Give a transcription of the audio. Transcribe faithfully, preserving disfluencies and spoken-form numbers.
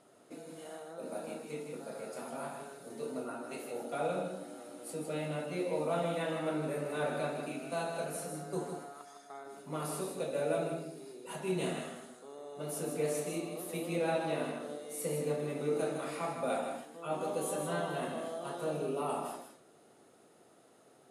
berbagai tips, berbagai cara untuk melatih vokal supaya nanti orang yang mendengarkan kita tersentuh, masuk ke dalam hatinya, mensugesti pikirannya, sehingga menimbulkan mahabbah atau kesenangan atau love.